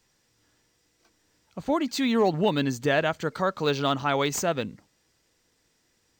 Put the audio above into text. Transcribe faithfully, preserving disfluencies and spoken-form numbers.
A forty-two-year-old woman is dead after a car collision on Highway seven.